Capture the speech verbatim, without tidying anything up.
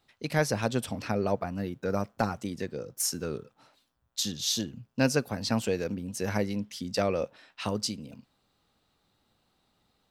一开始他就从他老板那里得到大地这个词的指示，那这款香水的名字他已经提交了好几年。